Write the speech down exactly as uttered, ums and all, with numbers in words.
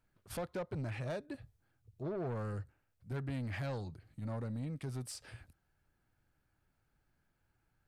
fucked up in the head or they're being held. You know what I mean? Because it's